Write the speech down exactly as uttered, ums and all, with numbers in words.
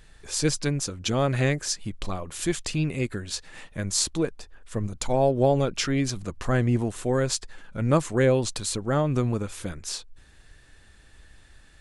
assistance of John Hanks, he plowed fifteen acres and split, from the tall walnut trees of the primeval forest, enough rails to surround them with a fence.